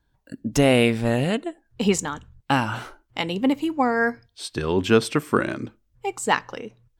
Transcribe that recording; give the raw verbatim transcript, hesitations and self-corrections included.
David? He's not. Oh. And even if he were... Still just a friend. Exactly.